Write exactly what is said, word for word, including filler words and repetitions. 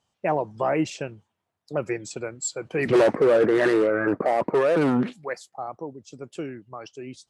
elevation of incidents, so people operating anywhere in Papua and West Papua, which are the two most east